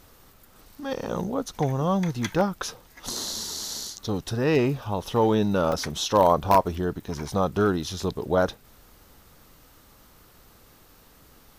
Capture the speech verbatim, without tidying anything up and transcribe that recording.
Man, what's going on with you ducks? So today I'll throw in uh, some straw on top of here because it's not dirty, it's just a little bit wet.